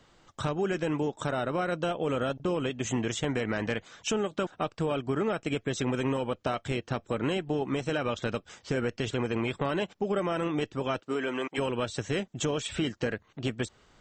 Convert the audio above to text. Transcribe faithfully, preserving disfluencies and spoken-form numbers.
Kabul eden bu kararı barada olara doly düşündürüşen bermendir. Şonlukda aktual gurun atly gepleşigimiziň nobatdaky tapgyryny bu mesele başladyk. Söhbetdeşligimiziň mehmany bu guramanyň metbugat bölüminiň ýol başçysy Josh Filter gibi.